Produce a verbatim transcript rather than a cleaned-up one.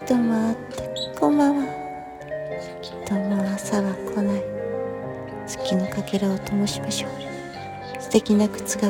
と回ってこんばんは。きっともう朝は来ない。月のかけらを灯しましょう。素敵な靴が